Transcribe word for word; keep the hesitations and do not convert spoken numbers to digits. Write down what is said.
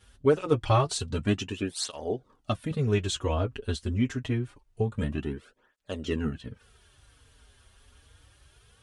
Whether the parts of the vegetative soul are fittingly described as the nutritive, augmentative, and generative.